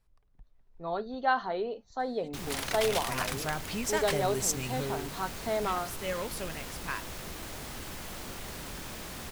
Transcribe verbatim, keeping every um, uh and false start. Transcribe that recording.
我依家喺西營盤西環里，附近有停車場泊車嗎？